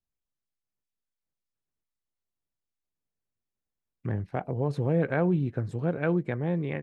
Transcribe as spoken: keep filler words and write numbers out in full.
ما ينفع، وهو صغير قوي، كان صغير قوي كمان يعني.